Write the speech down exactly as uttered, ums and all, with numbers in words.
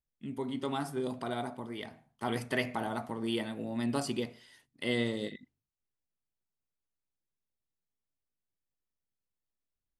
un poquito más de dos palabras por día, tal vez tres palabras por día en algún momento, así que eh,